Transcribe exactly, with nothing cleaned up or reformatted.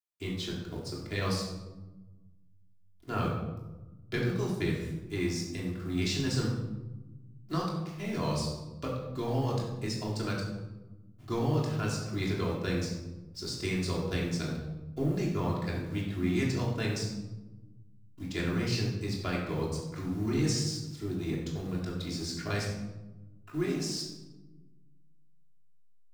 Ancient gods of chaos. Now, biblical faith is in creationism. Not chaos, but God is ultimate. God has created all things, sustains all things, and only God can recreate all things. Regeneration is by God's grace through the atonement of Jesus Christ. Grace